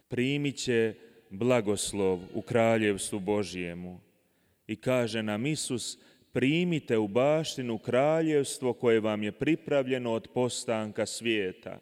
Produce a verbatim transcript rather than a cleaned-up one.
primit će blagoslov u kraljevstvu Božijemu. I kaže nam Isus, primite u baštinu kraljevstvo koje vam je pripravljeno od postanka svijeta.